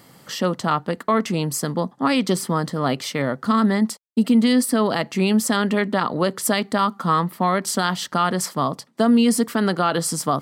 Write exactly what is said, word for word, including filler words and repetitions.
show topic, or dream symbol, or you just want to like, share, or comment, you can do so at dreamsounder.wixsite.com forward slash goddess vault. The music from the Goddess Vault